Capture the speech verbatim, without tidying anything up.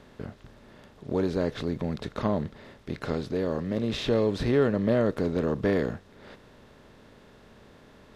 what is actually going to come, because there are many shelves here in America that are bare.